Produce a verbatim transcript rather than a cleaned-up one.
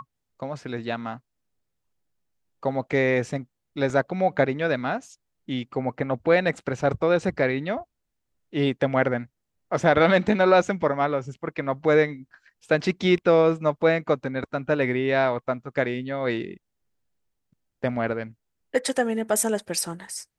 ¿cómo se les llama? Como que se, en- les da como cariño de más y como que no pueden expresar todo ese cariño y te muerden. O sea, realmente no lo hacen por malos, es porque no pueden, están chiquitos, no pueden contener tanta alegría o tanto cariño y te muerden. De hecho, también le pasa a las personas.